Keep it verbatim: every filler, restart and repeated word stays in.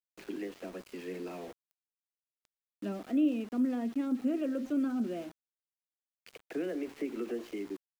le savati relao la ani kamla kya phöre lobso na re phöre mi tik lo dan che